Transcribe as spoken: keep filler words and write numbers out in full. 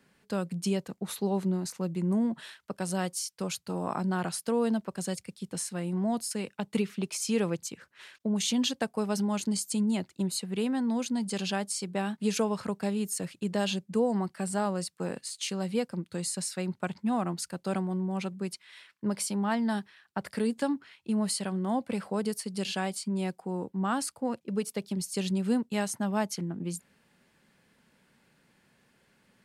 где-то условную слабину, показать то, что она расстроена, показать какие-то свои эмоции, отрефлексировать их. У мужчин же такой возможности нет. Им все время нужно держать себя в ежовых рукавицах. И даже дома, казалось бы, с человеком, то есть со своим партнером, с которым он может быть максимально открытым, ему все равно приходится держать некую маску и быть таким стержневым и основательным везде.